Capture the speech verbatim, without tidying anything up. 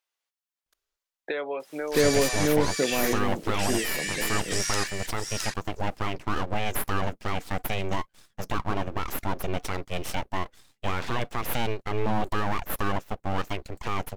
There was no there was no survivor to choose from them. Has got one of the best squads in the championship, but yeah, high pressing and more direct style football, I think, compared to